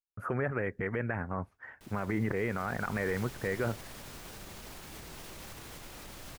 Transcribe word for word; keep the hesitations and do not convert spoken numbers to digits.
Không biết về cái bên đảng không, mà bị như thế thì nó lại nặng nề đến mức thế cơ.